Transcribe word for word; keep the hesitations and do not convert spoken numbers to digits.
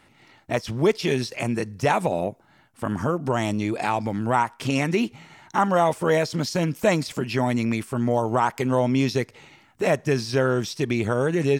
That's Witches and the Devil from her brand new album, Rock Candy. I'm Ralph Rasmussen. Thanks for joining me for more rock and roll music that deserves to be heard. It is